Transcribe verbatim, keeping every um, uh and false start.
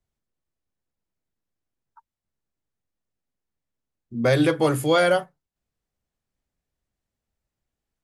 Verde por fuera,